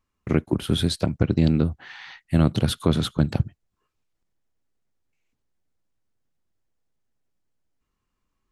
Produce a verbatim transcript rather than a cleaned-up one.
recursos se están perdiendo en otras cosas. Cuéntame.